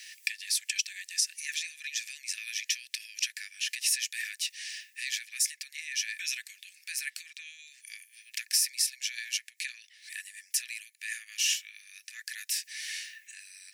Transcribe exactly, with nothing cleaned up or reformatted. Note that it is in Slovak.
Keď je súťaž, tak aj desať. Ja vždy hovorím, že veľmi záleží, čo od toho očakávaš, keď chceš behať. Hej, že vlastne to nie je, že bez rekordov. Bez rekordov, tak si myslím, že, že pokiaľ, ja neviem, celý rok behávaš dvakrát